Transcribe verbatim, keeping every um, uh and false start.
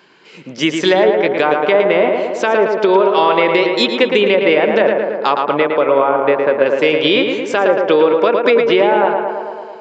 जिसलै एक गाहकै ने साढ़े स्टोर आने दे एक दिने दे अंदर अपने परिवार दे सदस्यें गी साढ़े स्टोर पर भेजेआ।